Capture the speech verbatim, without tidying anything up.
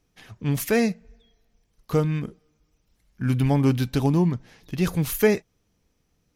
On fait comme le demande le Deutéronome, c'est-à-dire qu'on fait